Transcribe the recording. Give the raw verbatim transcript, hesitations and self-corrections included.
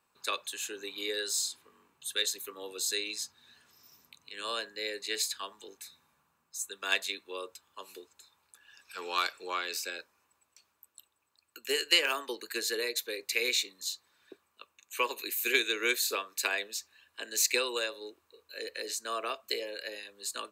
looked up to through the years, from, especially from overseas, you know, and they're just humbled. It's the magic word, humbled. And why? Why is that? They're, they're humbled because their expectations are probably through the roof sometimes, and the skill level is not up there. Um, it's not